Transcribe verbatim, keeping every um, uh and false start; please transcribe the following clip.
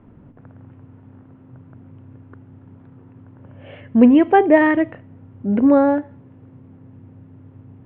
Мне подарок, Дма.